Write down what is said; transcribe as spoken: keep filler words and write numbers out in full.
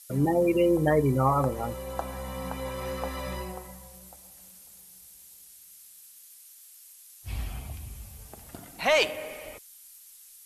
Maybe, maybe not, I don't know. Hey!